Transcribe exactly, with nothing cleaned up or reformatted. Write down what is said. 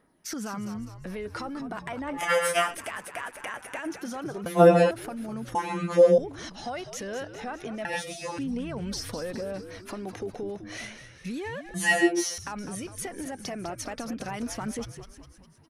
Zusammen. Willkommen bei einer ganz, ganz, ganz, ganz, ganz, ganz besonderen Folge von Monopoly Go. Heute hört ihr in der Jubiläumsfolge von Mopoko. Wir sind am siebzehnten September zweitausenddreiundzwanzig